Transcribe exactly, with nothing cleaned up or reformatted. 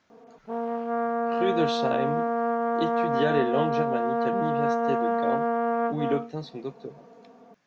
Rüdelsheim étudia les langues germaniques à l'université de Gand, où il obtint son doctorat.